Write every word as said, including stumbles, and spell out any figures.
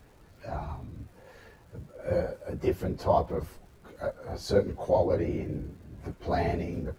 um, a, a different type of, a, a certain quality in the planning, the